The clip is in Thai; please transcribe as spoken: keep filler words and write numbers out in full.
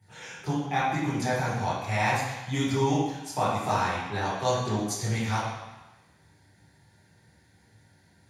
ทุกแอปที่คุณใช้ฟังพอดแคสต์ YouTube Spotify แล้วก็ Joox ใช่ไหมครับ